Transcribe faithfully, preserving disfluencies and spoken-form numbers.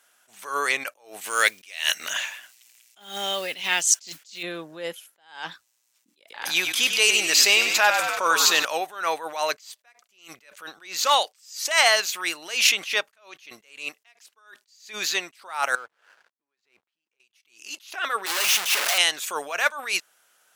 over and over again. Oh, it has to do with, uh, yeah. You, you keep, keep dating the same, same type of person over and over while expecting different results, says relationship coach and dating expert Susan Trotter, who is a P H D. Each time a relationship ends for whatever reason,